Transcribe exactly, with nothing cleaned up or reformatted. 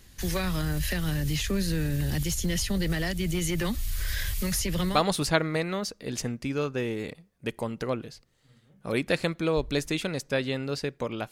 pouvoir faire des choses a destination des malades et des aidants. Donc c'est vraiment... Vamos a usar menos el sentido de, de controles. Ahorita, ejemplo, PlayStation está yéndose por la